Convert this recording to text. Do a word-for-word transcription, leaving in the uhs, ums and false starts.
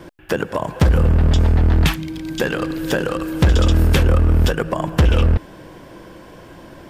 Fed up on fed up. Fed up, fed up, fed up, fed up, fed up on fed up.